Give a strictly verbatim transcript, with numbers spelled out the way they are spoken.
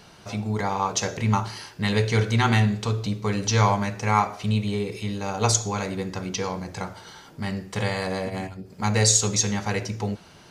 figura, cioè prima nel vecchio ordinamento tipo il geometra, finivi il, la scuola e diventavi geometra, mentre adesso bisogna fare tipo un